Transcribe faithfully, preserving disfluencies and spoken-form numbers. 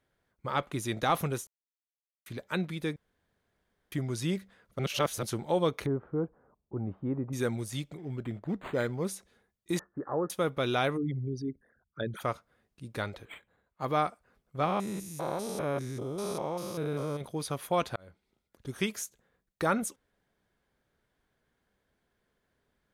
Mal abgesehen davon, dass viele Anbieter, viel Musik, was schafft dann zum Overkill führt und nicht jede dieser Musiken unbedingt gut sein muss, ist die Auswahl bei Library Music einfach gigantisch. Aber was ist ein großer Vorteil? Du kriegst ganz